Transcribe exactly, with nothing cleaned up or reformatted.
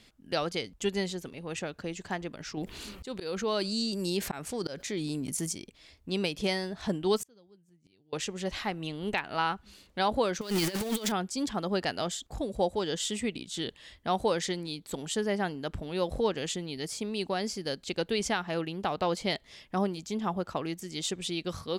了解究竟是怎么一回事，可以去看这本书。就比如说一，你反复的质疑你自己，你每天很多次的问自己我是不是太敏感啦，然后或者说你在工作上经常都会感到困惑或者失去理智，然后或者是你总是在向你的朋友或者是你的亲密关系的这个对象还有领导道歉，然后你经常会考虑自己是不是一个合